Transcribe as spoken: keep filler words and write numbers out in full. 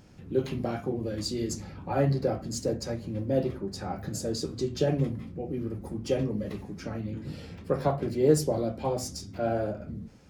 Looking back all those years, I ended up instead taking a medical tack, and so sort of did general, what we would have called general medical training for a couple of years while I passed uh,